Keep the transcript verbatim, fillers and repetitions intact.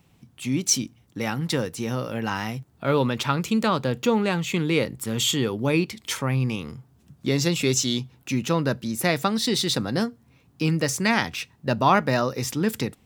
举起，两者结合而来。而我们常听到的重量训练则是 weight training。 延伸学习，举重的比赛方式是什么呢？ In the snatch, the barbell is lifted